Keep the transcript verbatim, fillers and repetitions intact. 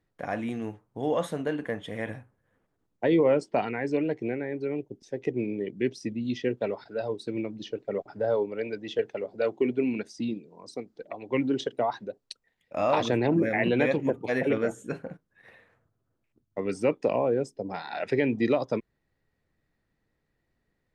تعليمه، وهو اصلا ده اللي كان شاهرها. ايوه يا اسطى، انا عايز اقول لك ان انا ايام زمان كنت فاكر ان بيبسي دي شركه لوحدها، وسيفن اب دي شركه لوحدها، وميريندا دي شركه لوحدها، وكل دول منافسين. هو اصلا هم كل دول شركه واحده، اه بس عشان هم اعلاناتهم منتجات كانت مختلفة مختلفه. بس. بالظبط اه يا اسطى، مع فكره إن دي لقطه